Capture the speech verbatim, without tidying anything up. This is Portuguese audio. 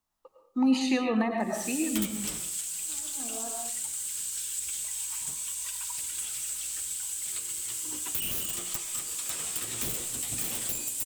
Um estilo, né, parecido? Ah, eu acho.